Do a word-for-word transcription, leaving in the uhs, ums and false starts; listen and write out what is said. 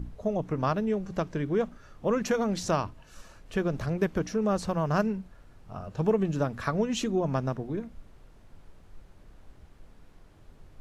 콩 어플 많은 이용 부탁드리고요. 오늘 최강시사, 최근 당대표 출마 선언한 더불어민주당 강훈식 의원 만나보고요.